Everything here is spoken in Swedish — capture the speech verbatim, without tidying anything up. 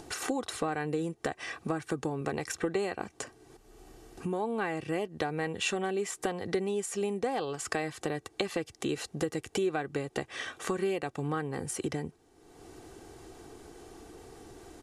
fortfarande inte varför bomben exploderat. Många är rädda, men journalisten Denise Lindell ska efter ett effektivt detektivarbete få reda på mannens identitet.